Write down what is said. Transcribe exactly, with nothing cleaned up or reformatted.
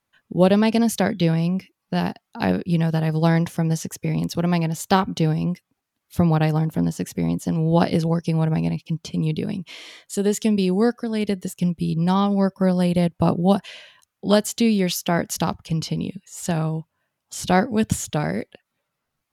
What am I going to start doing that I, you know, that I've learned from this experience? What am I going to stop doing from what I learned from this experience? And what is working? What am I going to continue doing? So this can be work related. This can be non-work related, but what, let's do your start, stop, continue. So start with start.